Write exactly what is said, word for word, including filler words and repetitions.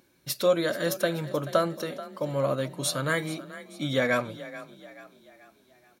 La historia es tan importante como la de Kusanagi y Yagami.